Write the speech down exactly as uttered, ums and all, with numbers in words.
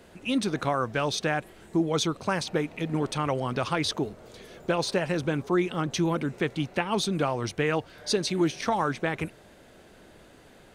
into the car of Bellstadt, who was her classmate at North Tonawanda High School. Bellstadt has been free on two hundred fifty thousand dollars bail since he was charged back in